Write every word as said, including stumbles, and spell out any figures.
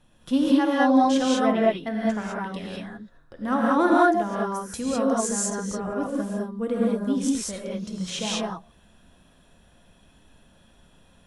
He had a long show ready, and the trial began. But not one of the dogs two eldest sons brought with them would in the least fit into the shell.